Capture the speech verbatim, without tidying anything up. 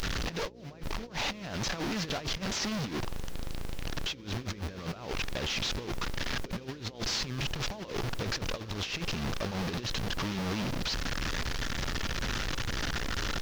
And oh, my four hands, how is it I can't see you?" She was moving them about as she spoke, but no result seemed to follow, except a little shaking among the distant green leaves.